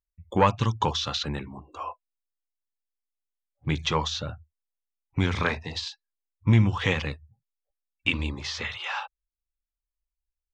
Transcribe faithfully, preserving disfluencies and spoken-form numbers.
cuatro cosas en el mundo: mi choza, mis redes, mi mujer y mi miseria.